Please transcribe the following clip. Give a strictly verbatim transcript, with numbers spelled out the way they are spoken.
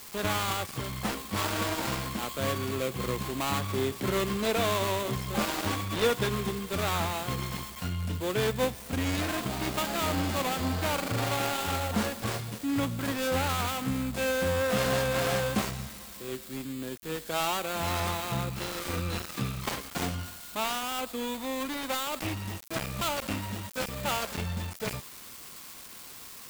terrasse, la pelle profumata e fronnerosa, io tengo un drag, volevo offrirti pagandola in carrate, no brillante, e quindi sei carate, ma tu volevi